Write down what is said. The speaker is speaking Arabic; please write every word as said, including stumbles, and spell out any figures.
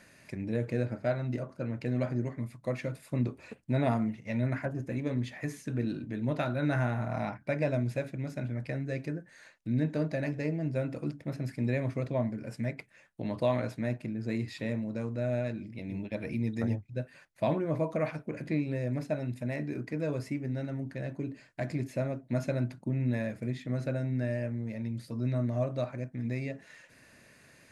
اسكندريه كده، ففعلا دي اكتر مكان الواحد يروح ما يفكرش يقعد في فندق. ان انا عم يعني انا حاسس تقريبا مش هحس بال- بالمتعه اللي انا هحتاجها لما اسافر مثلا في مكان زي كده. لان انت وانت هناك دايما زي ما انت قلت، مثلا اسكندريه مشهوره طبعا بالاسماك ومطاعم الاسماك اللي زي الشام وده وده، يعني مغرقين الدنيا صحيح. كده. فعمري ما افكر اروح اكل اكل مثلا فنادق وكده واسيب ان انا ممكن اكل اكله سمك مثلا تكون فريش مثلا، يعني مصطادينها النهارده، حاجات من دي.